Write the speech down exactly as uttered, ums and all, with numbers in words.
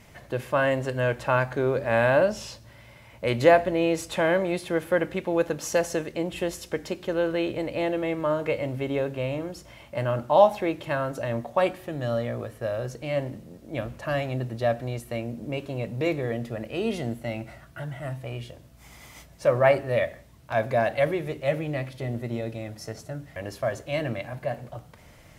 defines an otaku as a Japanese term used to refer to people with obsessive interests, particularly in anime, manga, and video games. And on all three counts, I am quite familiar with those. And, you know, tying into the Japanese thing, making it bigger into an Asian thing, I'm half Asian. So right there, I've got every, every next-gen video game system. And as far as anime, I've got a